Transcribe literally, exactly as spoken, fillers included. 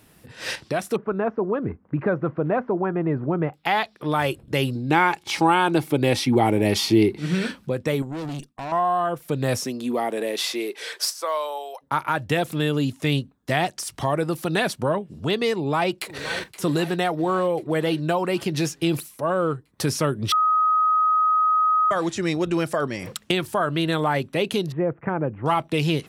That's the finesse of women, because the finesse of women is women act like they not trying to finesse you out of that shit, mm-hmm. but they really are finessing you out of that shit. So I, I definitely think that's part of the finesse, bro. Women like, like to live like, in that world where they know they can just infer to certain shit. What you mean? What do infer mean? Infer meaning like they can just kind of drop the hint.